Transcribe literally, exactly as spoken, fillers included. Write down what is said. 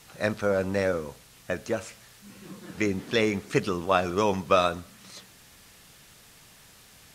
Emperor Nero had just been playing fiddle while Rome burned.